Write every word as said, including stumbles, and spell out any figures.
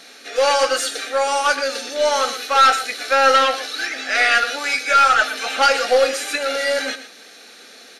Well, the Sprog is one feisty fellow, and we gotta hoist him in.